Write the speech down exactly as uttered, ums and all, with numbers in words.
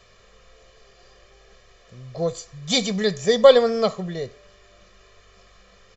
гость дети блядь заебали вы нахуй блядь